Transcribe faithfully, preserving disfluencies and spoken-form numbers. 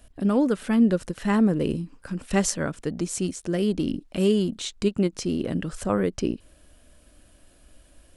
An older friend of the family, confessor of the deceased lady, age, dignity, and authority.